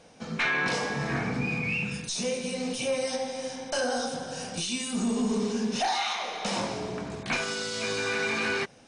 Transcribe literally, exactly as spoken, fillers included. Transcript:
Taking care of you. Hey!